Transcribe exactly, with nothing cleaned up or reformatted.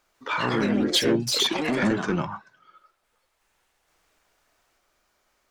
power and return to Parthenon.